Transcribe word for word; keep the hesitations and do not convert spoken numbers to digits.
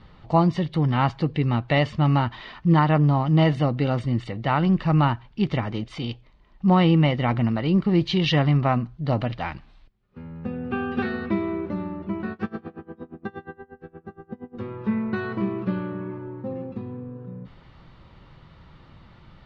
koncertu, nastupima, pesmama, naravno nezaobilaznim sevdalinkama i tradiciji. Moje ime je Dragana Marinković i želim vam dobar dan.